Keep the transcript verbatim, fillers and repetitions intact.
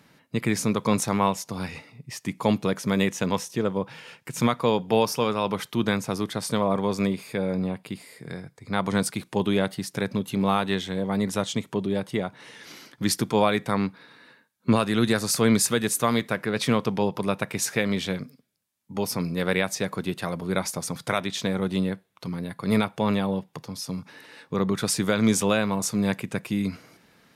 Niekedy som dokonca mal z toho aj istý komplex menej cennosti, lebo keď som ako bohoslovec alebo študent sa zúčastňoval rôznych nejakých tých náboženských podujatí, stretnutí mládeže, evangelizačných podujatí a vystupovali tam mladí ľudia so svojimi svedectvami, tak väčšinou to bolo podľa takej schémy, že bol som neveriaci ako dieťa, alebo vyrastal som v tradičnej rodine, to ma nejako nenaplňalo, potom som urobil čosi veľmi zlé, mal som nejaký taký